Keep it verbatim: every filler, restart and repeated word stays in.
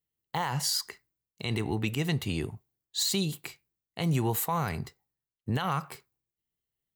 Ask, and it will be given to you. Seek, and you will find. Knock,